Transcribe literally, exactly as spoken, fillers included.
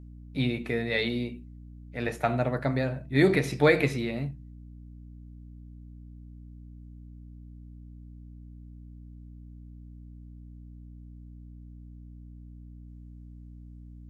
y que de ahí el estándar va a cambiar. Yo digo que sí, puede que sí, ¿eh?